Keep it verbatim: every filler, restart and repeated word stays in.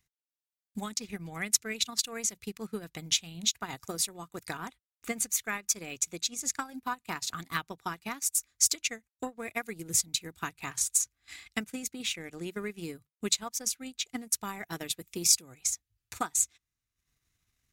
Want to hear more inspirational stories of people who have been changed by a closer walk with God? Then subscribe today to the Jesus Calling Podcast on Apple Podcasts, Stitcher, or wherever you listen to your podcasts. And please be sure to leave a review, which helps us reach and inspire others with these stories. Plus,